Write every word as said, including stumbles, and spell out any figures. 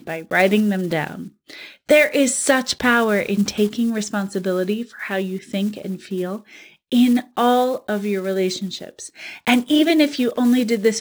by writing them down. There is such power in taking responsibility for how you think and feel in all of your relationships. And even if you only did this